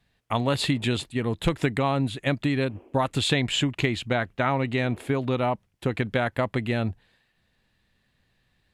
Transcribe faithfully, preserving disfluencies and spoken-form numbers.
unless he just, you know, took the guns, emptied it, brought the same suitcase back down again, filled it up, took it back up again.